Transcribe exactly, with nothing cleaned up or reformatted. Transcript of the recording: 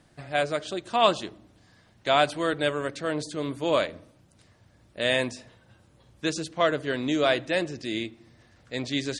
has actually called you. God's word never returns to him void. And this is part of your new identity in Jesus